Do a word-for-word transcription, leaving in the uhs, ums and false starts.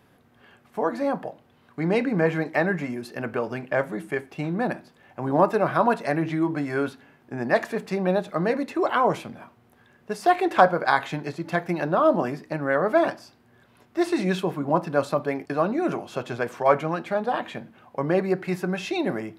For example, we may be measuring energy use in a building every fifteen minutes, and we want to know how much energy will be used in the next fifteen minutes or maybe two hours from now. The second type of action is detecting anomalies and rare events. This is useful if we want to know something is unusual, such as a fraudulent transaction, or maybe a piece of machinery